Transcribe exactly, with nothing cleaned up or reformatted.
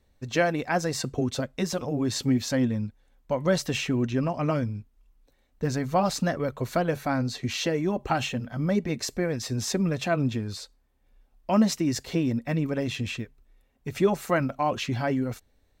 The journey as a supporter isn't always smooth sailing, but rest assured you're not alone. There's a vast network of fellow fans who share your passion and may be experiencing similar challenges. Honesty is key in any relationship. If your friend asks you how you are,